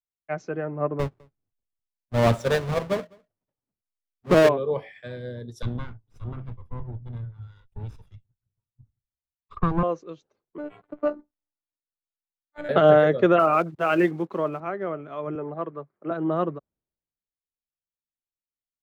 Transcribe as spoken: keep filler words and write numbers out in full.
على السريع النهارده. لو على السريع النهارده ممكن اه اروح آه، لسمان سمان في كفار والدنيا كويسه فيه. خلاص قشطة. انت آه كده كده عدى عليك بكرة ولا حاجة ولا ولا النهاردة؟ لا النهاردة.